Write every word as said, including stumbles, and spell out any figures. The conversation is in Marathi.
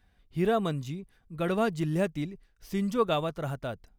हीरामनजी गढ़वा जिल्ह्यातील सिंजो गावात राहतात.